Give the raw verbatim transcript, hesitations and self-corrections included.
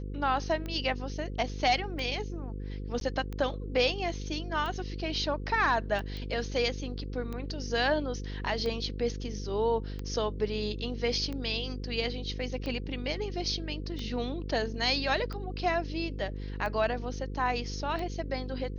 Nossa, amiga, você é sério mesmo? Que você tá tão bem assim? Nossa, eu fiquei chocada. Eu sei assim que por muitos anos a gente pesquisou sobre investimento e a gente fez aquele primeiro investimento juntas, né? E olha como que é a vida. Agora você tá aí só recebendo retorno